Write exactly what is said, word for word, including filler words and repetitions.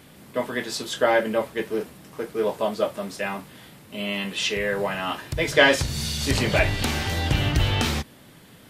Don't forget to subscribe, and don't forget to click the little thumbs up, thumbs down, and share. Why not? Thanks, guys. See you soon. Bye.